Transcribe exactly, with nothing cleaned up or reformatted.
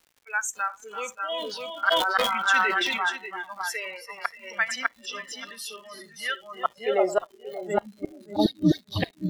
place là pour répondre à l'inquiétude des études. Donc c'est gentil de se dire que les